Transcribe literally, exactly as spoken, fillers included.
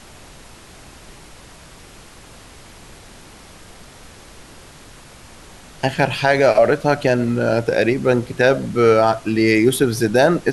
آخر حاجة قريتها كان آه، تقريبا كتاب آه، ليوسف زيدان